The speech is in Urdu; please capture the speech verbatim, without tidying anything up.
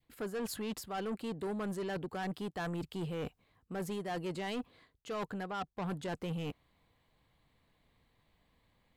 فضل سویٹس والوں کی دو منزلہ دکان کی تعمیر کی ہے۔ مزید آگے جائیں چوک نواب پہنچ جاتے ہیں۔